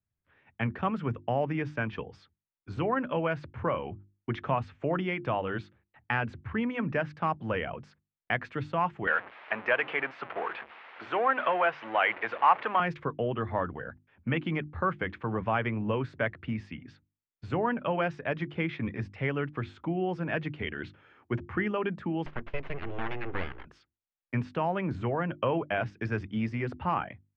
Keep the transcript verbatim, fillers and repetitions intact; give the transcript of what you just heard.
and comes with all the essentials. Zorin O S Pro, which costs forty-eight dollars, adds premium desktop layouts, extra software, and dedicated support. Zorin O S Lite is optimized for older hardware, making it perfect for reviving low-spec P Cs. Zorin O S Education is tailored for schools and educators with preloaded tools for teaching and learning environments. Installing Zorin O S is as easy as pie.